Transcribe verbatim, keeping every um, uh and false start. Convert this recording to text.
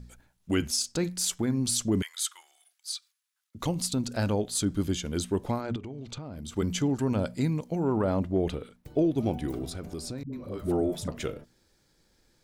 With State Swim swimming schools, constant adult supervision is required at all times when children are in or around water. All the modules have the same overall structure.